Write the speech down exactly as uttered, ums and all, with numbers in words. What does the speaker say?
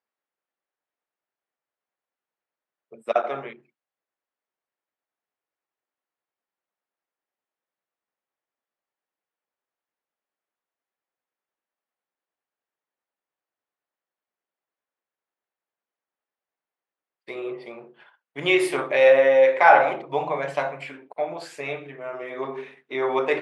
Exatamente. Sim, sim. Vinícius, eh, cara, muito bom conversar contigo, como sempre, meu amigo. Eu vou ter